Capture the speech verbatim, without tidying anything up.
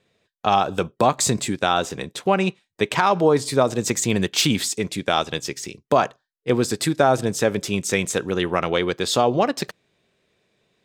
uh, the Bucks in two thousand twenty, the Cowboys in two thousand sixteen, and the Chiefs in two thousand sixteen. But it was the two thousand seventeen Saints that really run away with this. So I wanted to